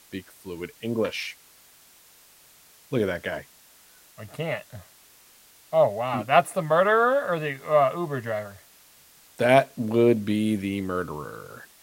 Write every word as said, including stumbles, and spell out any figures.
speak fluid English. Look at that guy. I can't. Oh, wow. That's the murderer or the uh, Uber driver? That would be the murderer.